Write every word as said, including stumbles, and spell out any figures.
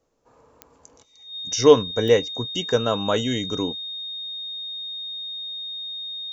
джон блядь купи ка нам мою игру